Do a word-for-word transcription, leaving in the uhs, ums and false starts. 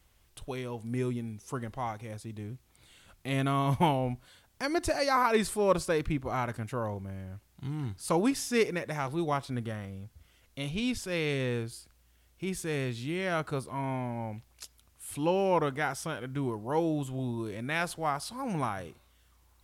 twelve million friggin' podcasts he do. And um, I'm gonna tell y'all how these Florida State people are out of control, man. Mm. So we sitting at the house, we watching the game, and he says, he says, yeah, cause um, Florida got something to do with Rosewood, and that's why. So I'm like,